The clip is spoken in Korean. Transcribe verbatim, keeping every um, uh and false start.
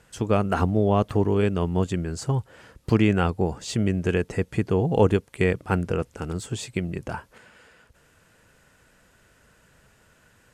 주가 나무와 도로에 넘어지면서 불이 나고 시민들의 대피도 어렵게 만들었다는 소식입니다.